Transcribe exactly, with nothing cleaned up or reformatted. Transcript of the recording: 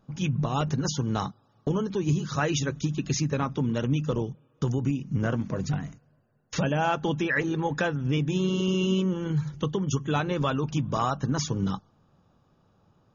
की बात न सुनना। उन्होंने तो यही ख्वाहिश रखी कि किसी तरह तुम नरमी करो तो वो भी नरम पड़ जाएं। फला तुतिइल मुकज़्ज़िबीन, तो तुम झुटलाने वालों की बात न सुनना।